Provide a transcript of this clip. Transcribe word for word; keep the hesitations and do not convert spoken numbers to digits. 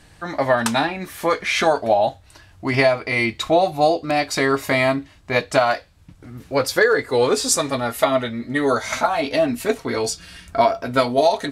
Of our nine foot short wall, we have a twelve volt max air fan that uh, what's very cool, this is something I found in newer high-end fifth wheels, uh, the wall can